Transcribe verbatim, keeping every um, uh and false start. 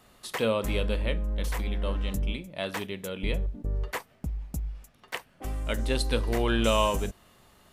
Stir the other head. Let's peel it off gently as we did earlier. Adjust the hole uh, with